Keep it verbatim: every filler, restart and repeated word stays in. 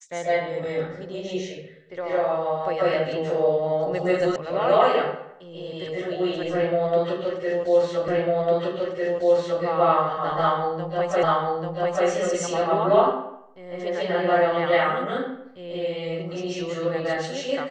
serve, come dici, però poi ha dato come voto la Loira, e per cui faremo tutto il percorso, faremo tutto il percorso che va da un, da un paese, da un paese che si chiama Blois, eh, fino ad arrivare a Orléans, e quindici giorni penso circa.